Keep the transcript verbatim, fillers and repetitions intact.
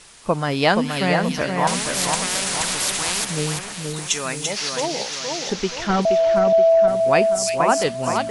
For my young for my friends young are me, me, join this goal to become, become, become white-spotted one.